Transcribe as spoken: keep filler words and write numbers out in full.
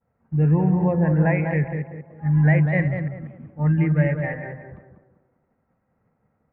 The room was enlightened, enlightened only by a candle.